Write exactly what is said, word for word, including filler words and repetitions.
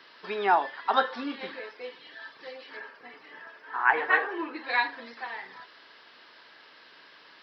Vinhal. Aber tipi. Ah, ja, aber...